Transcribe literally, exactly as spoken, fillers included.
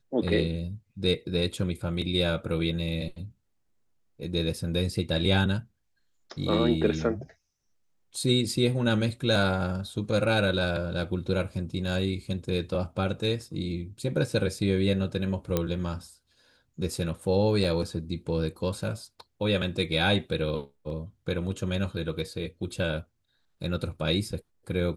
Ok, Eh, de, de hecho, mi familia proviene de descendencia italiana ah, y interesante. sí, sí es una mezcla súper rara la, la cultura argentina. Hay gente de todas partes y siempre se recibe bien, no tenemos problemas de xenofobia o ese tipo de cosas. Obviamente que hay, pero, pero mucho menos de lo que se escucha en otros países. Creo